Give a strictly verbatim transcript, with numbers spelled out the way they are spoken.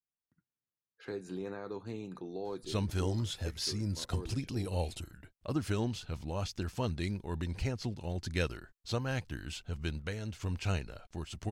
Some films have scenes completely altered. Other films have lost their funding or been canceled altogether. Some actors have been banned from China for support.